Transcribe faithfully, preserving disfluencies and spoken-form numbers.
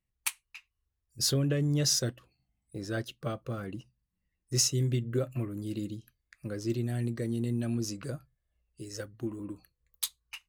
Ensonda nnya ssatu eza kipaapaali zisimbiddwa mu lunyiriri nga zirinaaniganye n'ennamuziga eza bbululu.